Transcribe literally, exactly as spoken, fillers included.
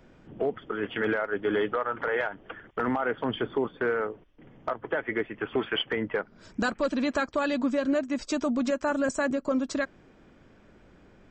optsprezece miliarde de lei doar în trei ani. În urmare, sunt și surse, ar putea fi găsite surse și pe intern. Dar potrivit actualei guvernări, deficitul bugetar lăsat de conducerea